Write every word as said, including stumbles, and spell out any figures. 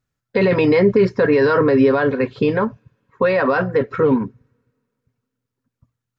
El eminente historiador medieval Regino fue abad de Prüm.